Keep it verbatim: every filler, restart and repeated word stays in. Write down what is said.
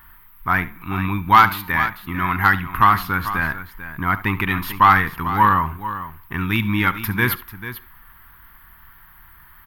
Like, when we watched that, you know, and how you process that, you know, I think it inspired the world and lead me up to this